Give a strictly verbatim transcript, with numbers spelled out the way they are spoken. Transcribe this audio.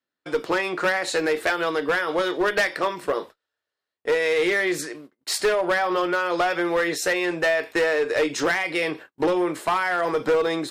The plane crashed and they found it on the ground. Where, where'd that come from? Uh, here he's still around on nine eleven where he's saying that uh, a dragon blowing fire on the buildings